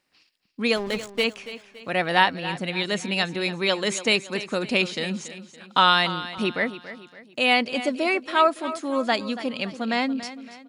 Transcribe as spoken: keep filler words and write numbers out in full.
realistic, whatever that means. And if you're listening, I'm doing realistic with quotations on paper. And it's a very powerful tool that you can implement